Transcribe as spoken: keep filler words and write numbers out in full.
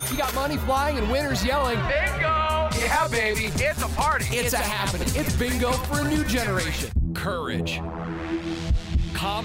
You got money flying and winners yelling, bingo! Yeah, baby. It's a party. It's, it's a happening. It's bingo for a new generation. Courage.